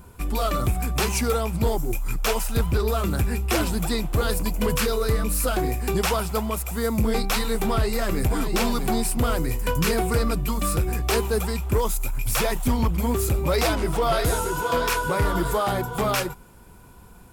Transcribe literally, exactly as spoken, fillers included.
В планах вечером в Нову, после в Делано. Каждый день праздник мы делаем сами. Неважно, в Москве мы или в Майами. Улыбнись маме, не время дуться. Это ведь просто взять и улыбнуться. Майами вайб, Майами вайб, вайб.